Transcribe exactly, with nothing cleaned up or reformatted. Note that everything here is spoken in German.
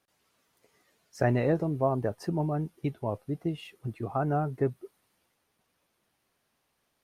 Seine Eltern waren der Zimmermann Eduard Wittig und Johanna geb.